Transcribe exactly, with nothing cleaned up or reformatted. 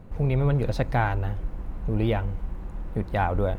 พรุ่งนี้ไม่มันหยุดราชการนะรู้หรือยังหยุดยาวด้วย